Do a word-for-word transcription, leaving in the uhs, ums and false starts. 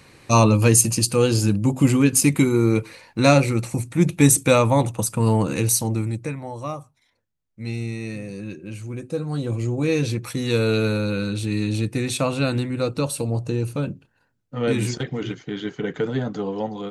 Ah, la Vice City Stories, j'ai beaucoup joué. Tu sais que là, je trouve plus de P S P à vendre parce qu'elles sont devenues tellement rares. Mais je voulais tellement y rejouer. J'ai pris, euh, j'ai, j'ai téléchargé un émulateur sur mon téléphone Ouais, et mais je, c'est vrai que moi j'ai fait, j'ai fait la connerie hein, de revendre